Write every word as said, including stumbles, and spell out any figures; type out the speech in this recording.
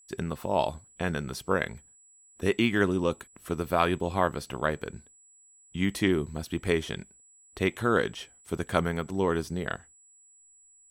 in the fall and in the spring. They eagerly look for the valuable harvest to ripen. You too must be patient. Take courage, for the coming of the Lord is near.